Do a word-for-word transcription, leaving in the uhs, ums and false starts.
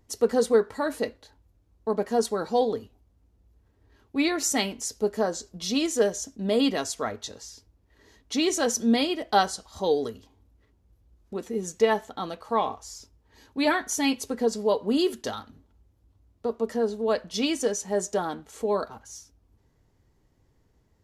It's because we're perfect or because we're holy. We are saints because Jesus made us righteous. Jesus made us holy with his death on the cross. We aren't saints because of what we've done, but because of what Jesus has done for us.